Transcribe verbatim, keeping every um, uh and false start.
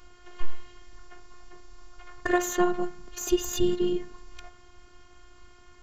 Красава, все серии.